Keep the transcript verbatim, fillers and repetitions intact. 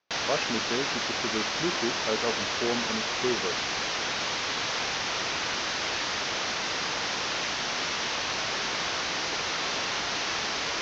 Waschmittel gibt es sowohl flüssig als auch in Form eines Pulvers.